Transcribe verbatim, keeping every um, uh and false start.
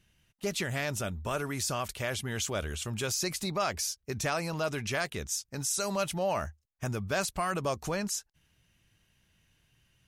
Get your hands on buttery soft cashmere sweaters from just sixty bucks, Italian leather jackets, and so much more. And the best part about Quince?